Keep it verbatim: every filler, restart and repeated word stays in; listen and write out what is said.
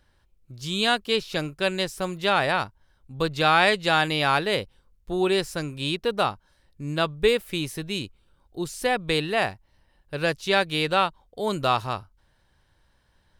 जि'यां के शंकर ने समझाया, बजाए जाने आह्‌ले पूरे संगीत दा नब्बै फीसदी उस्सै बेल्लै रचेआ गेदा होंदा हा।